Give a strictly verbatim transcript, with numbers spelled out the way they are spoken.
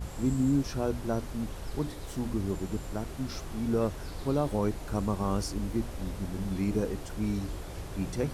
Vinylschallplatten und zugehörige Plattenspieler, Polaroid-Kameras im gediegenen Lederetui. Die